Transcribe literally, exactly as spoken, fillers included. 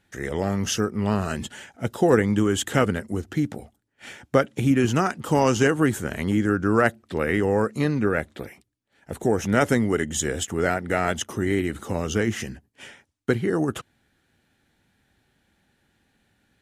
along certain lines, according to his covenant with people. But he does not cause everything, either directly or indirectly. Of course, nothing would exist without God's creative causation. But here we're